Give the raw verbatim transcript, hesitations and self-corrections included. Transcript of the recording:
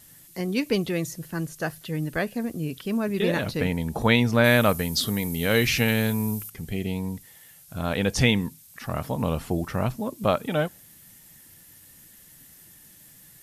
And you've been doing some fun stuff during the break, haven't you, Kim? What have you yeah, been up to? I've been in Queensland. I've been swimming in the ocean, competing uh, in a team triathlon, not a full triathlon, but, you know.